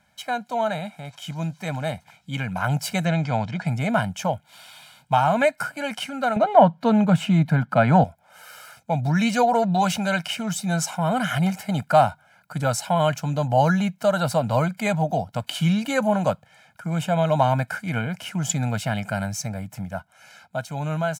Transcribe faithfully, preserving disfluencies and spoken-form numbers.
시간 동안의 기분 때문에 일을 망치게 되는 경우들이 굉장히 많죠. 마음의 크기를 키운다는 건 어떤 것이 될까요? 뭐 물리적으로 무엇인가를 키울 수 있는 상황은 아닐 테니까 그저 상황을 좀 더 멀리 떨어져서 넓게 보고 더 길게 보는 것, 그것이야말로 마음의 크기를 키울 수 있는 것이 아닐까 하는 생각이 듭니다. 마치 오늘 말